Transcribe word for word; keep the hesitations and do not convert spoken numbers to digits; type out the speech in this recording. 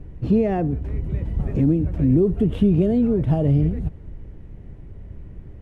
ये आप I mean लोग तो ठीक है ना जो उठा रहे हैं।